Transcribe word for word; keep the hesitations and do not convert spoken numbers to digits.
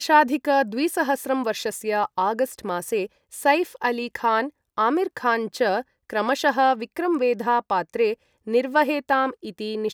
दशाधिक द्विसहस्रं वर्षस्य आगस्ट् मासे सैफ् अली खान्, आमिर् खान् च क्रमशः विक्रम् वेधा पात्रे निर्वहेताम् इति निश्चितम्।